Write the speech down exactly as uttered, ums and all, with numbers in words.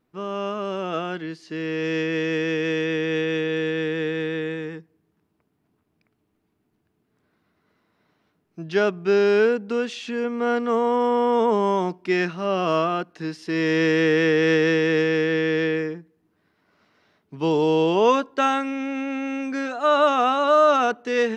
वार से जब दुश्मनों के हाथ से वो तंग आते